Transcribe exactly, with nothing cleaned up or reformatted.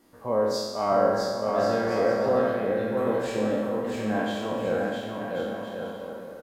Ports are Missouri Airport and Goshen International Airport.